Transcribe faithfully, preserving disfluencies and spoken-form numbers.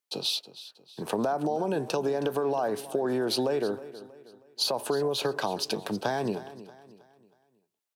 And from that moment until the end of her life, four years later, suffering was her constant companion.